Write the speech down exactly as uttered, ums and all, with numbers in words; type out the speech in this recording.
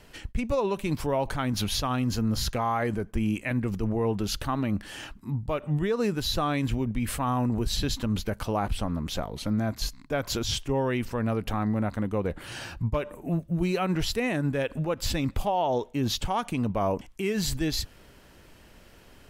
People are looking for all kinds of signs in the sky that the end of the world is coming, but really the signs would be found with systems that collapse on themselves, and that's that's a story for another time. We're not going to go there. But we understand that what Saint Paul is talking about is this